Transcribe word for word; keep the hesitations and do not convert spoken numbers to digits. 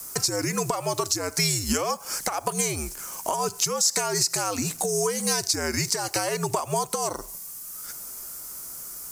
Ngajari numpak motor jati, yo, tak penging. Ojo sekali-sekali kowe ngajari cakae numpak motor.